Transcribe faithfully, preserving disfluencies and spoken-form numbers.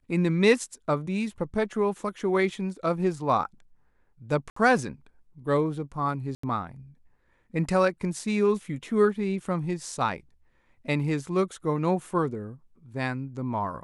In the midst of these perpetual fluctuations of his lot, the present grows upon his mind, until it conceals futurity from his sight, and his looks go no further than the morrow.